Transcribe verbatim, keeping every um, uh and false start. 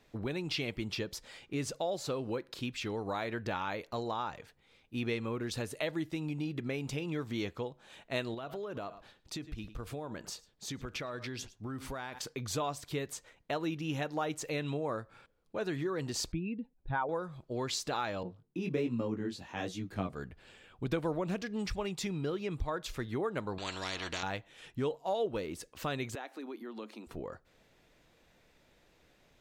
Winning championships is also what keeps your ride or die alive. eBay Motors has everything you need to maintain your vehicle and level it up to peak performance. Superchargers, roof racks, exhaust kits, L E D headlights, and more. Whether you're into speed, power, or style, eBay Motors has you covered. With over one hundred twenty-two million parts for your number one ride or die, you'll always find exactly what you're looking for.